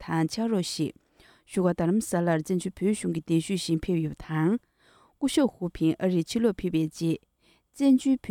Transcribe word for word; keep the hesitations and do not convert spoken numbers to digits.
탄 차로시 슈가 다름 살러 진주 표슝기 대슈신 표유 탕 구쇼 후핑 어리 칠로 피베지 진주